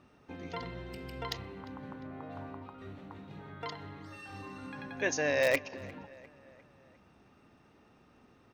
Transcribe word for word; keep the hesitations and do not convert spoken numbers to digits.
Physics!